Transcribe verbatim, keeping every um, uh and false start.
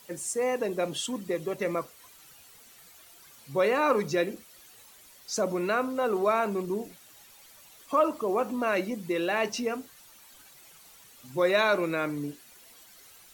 seeɗa ngam sudde dote makko. Boyaaru jali sabu namnal waandu ndu holko watma yidde laaciyam? Boyaaru namni